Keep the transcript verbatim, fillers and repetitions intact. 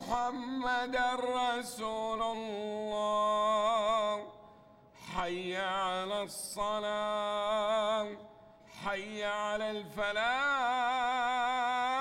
محمد رسول الله. حي على الصلاة، حي على الفلاح.